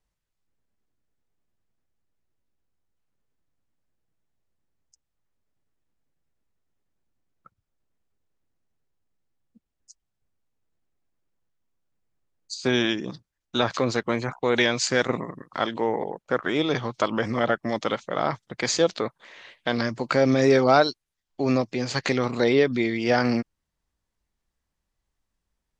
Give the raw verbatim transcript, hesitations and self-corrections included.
Sí, las consecuencias podrían ser algo terribles o tal vez no era como te lo esperabas, porque es cierto, en la época medieval uno piensa que los reyes vivían